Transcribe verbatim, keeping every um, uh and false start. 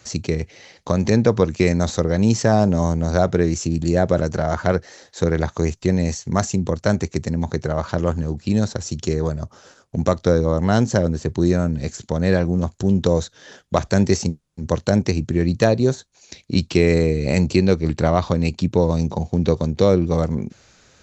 Así que contento porque nos organiza, nos, nos da previsibilidad para trabajar sobre las cuestiones más importantes que tenemos que trabajar los neuquinos. Así que bueno, un pacto de gobernanza donde se pudieron exponer algunos puntos bastante importantes y prioritarios, y que entiendo que el trabajo en equipo en conjunto con todo el gobierno